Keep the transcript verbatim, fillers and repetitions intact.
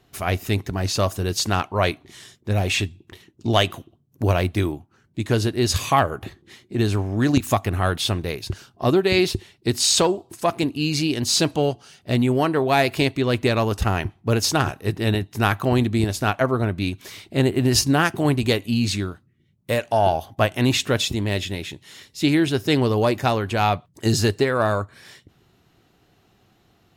I think to myself that it's not right, that I should like what I do, because it is hard. It is really fucking hard some days. Other days, it's so fucking easy and simple, and you wonder why it can't be like that all the time. But it's not, it, and it's not going to be, and it's not ever going to be. And it, it is not going to get easier at all by any stretch of the imagination. See, here's the thing with a white-collar job is that there are